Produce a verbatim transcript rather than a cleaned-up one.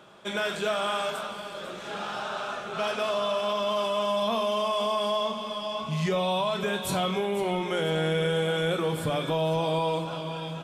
نجف بلا یاد تموم رفقا